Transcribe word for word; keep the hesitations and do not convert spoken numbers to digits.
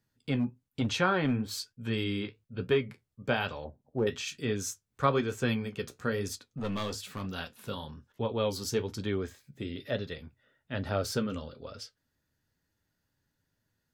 In in Chimes, the the big battle, which is probably the thing that gets praised the most from that film, what Welles was able to do with the editing and how seminal it was.